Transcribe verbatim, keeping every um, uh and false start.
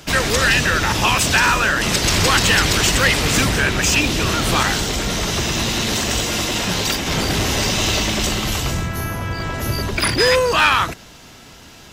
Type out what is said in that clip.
We're entering a hostile area. Watch out for stray bazooka and machine gun fire. Woo!